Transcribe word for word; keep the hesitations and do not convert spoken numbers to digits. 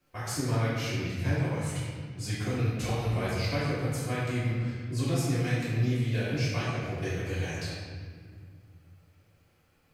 maximale Geschwindigkeit läuft. Sie können tonnenweise Speicherplatz freigeben, sodass Ihr Mac nie wieder in Speicherprobleme gerät.